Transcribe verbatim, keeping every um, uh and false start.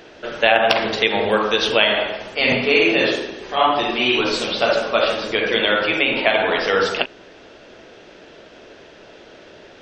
that under the table and work this way. And Gabe has prompted me with some sets of questions to go through, and there are a few main categories. There was kind of